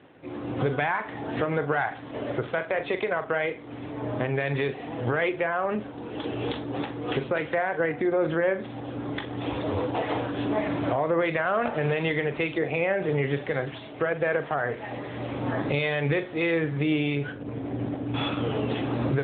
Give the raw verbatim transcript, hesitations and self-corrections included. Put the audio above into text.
the back from the breast. So set that chicken upright, and then just right down, just like that, right through those ribs, all the way down, and then you're going to take your hands and you're just going to spread that apart. And this is the